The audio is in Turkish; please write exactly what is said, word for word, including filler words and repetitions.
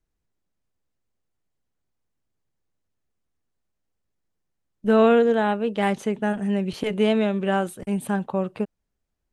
Doğrudur abi, gerçekten hani bir şey diyemiyorum, biraz insan korkuyor.